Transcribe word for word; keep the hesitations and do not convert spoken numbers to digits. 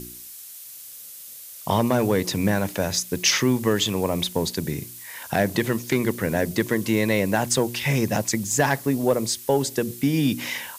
on my way to manifest the true version of what I'm supposed to be. I have different fingerprint, I have different D N A, and that's okay. That's exactly what I'm supposed to be.